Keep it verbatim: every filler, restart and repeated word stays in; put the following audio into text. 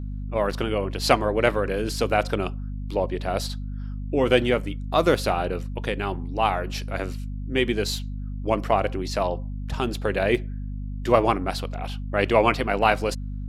or it's going to go into summer, whatever it is. So that's going to blow up your test. Or then you have the other side of, okay, now I'm large. I have maybe this one product and we sell tons per day. Do I want to mess with that, right? Do I want to take my live list